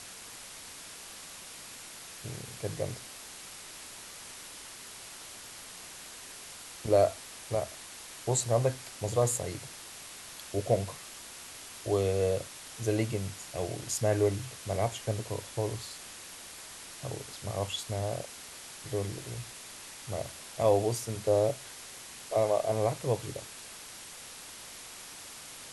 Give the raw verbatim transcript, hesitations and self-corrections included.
كانت جامدة. لا لا، بص في عندك مزرعة السعيدة، وكونكر، وذا ليجند، او اسمها لول. ما لعبش كان ده خالص، او اسمها معرفش اسمها لول ايه. ما او بص انت، انا انا لعبت بابجي بقى.